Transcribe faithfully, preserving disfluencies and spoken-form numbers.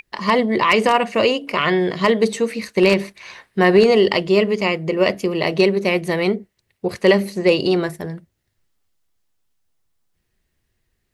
هل عايزة أعرف رأيك عن هل بتشوفي اختلاف ما بين الأجيال بتاعت دلوقتي والأجيال بتاعت زمان، واختلاف زي إيه مثلا؟